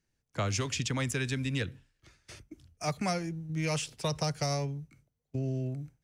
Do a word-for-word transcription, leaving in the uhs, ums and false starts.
ca joc și ce mai înțelegem din el. Acum eu aș trata ca cu